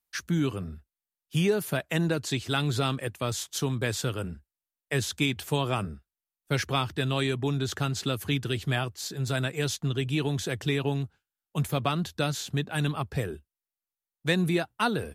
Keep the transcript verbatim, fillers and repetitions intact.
spüren: Hier verändert sich langsam etwas zum Besseren. Es geht voran, versprach der neue Bundeskanzler Friedrich Merz in seiner ersten Regierungserklärung und verband das mit einem Appell. Wenn wir alle